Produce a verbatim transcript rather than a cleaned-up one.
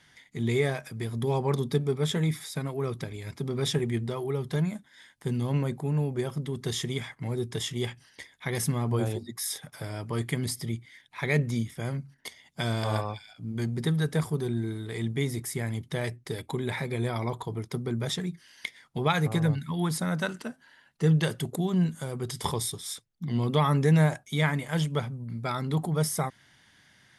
اللي هي بياخدوها برضو طب بشري في سنة أولى وتانية. يعني طب بشري بيبدأوا أولى وتانية في إن هم يكونوا بياخدوا تشريح، مواد التشريح، حاجة اسمها بايو ايوه. فيزيكس، بايو كيمستري، الحاجات دي، فاهم؟ آه اه. ب- بتبدأ تاخد البيزكس يعني بتاعت كل حاجة ليها علاقة بالطب البشري. وبعد كده اه. من أول سنة تالتة تبدأ تكون آه، بتتخصص. الموضوع عندنا يعني أشبه بعندكم، بس